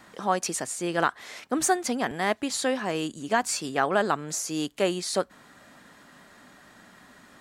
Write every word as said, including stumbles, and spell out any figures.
開始實施㗎啦。咁申請人呢，必須係而家持有咧臨時技術